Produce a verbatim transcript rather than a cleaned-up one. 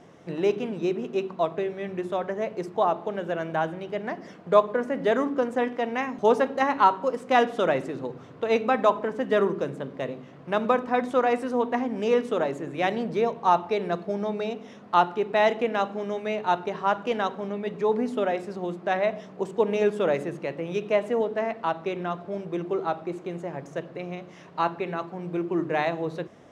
लेकिन ये भी एक ऑटो इम्यून डिसऑर्डर है, इसको आपको नज़रअंदाज नहीं करना है, डॉक्टर से ज़रूर कंसल्ट करना है। हो सकता है आपको स्कैल्प सोराइसिस हो तो एक बार डॉक्टर से ज़रूर कंसल्ट करें। नंबर थर्ड सोराइसिस होता है नेल सोराइसिस, यानी जो आपके नाखूनों में, आपके पैर के नाखूनों में, आपके हाथ के नाखूनों में जो भी सोराइसिस होता है उसको नेल सोराइसिस कहते हैं। ये कैसे होता है? आपके नाखून बिल्कुल आपके स्किन से हट सकते हैं, आपके नाखून बिल्कुल ड्राई हो सकते हैं,